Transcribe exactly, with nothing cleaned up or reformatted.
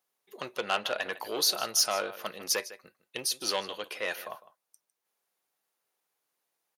und benannte eine große Anzahl von Insekten, insbesondere Käfer.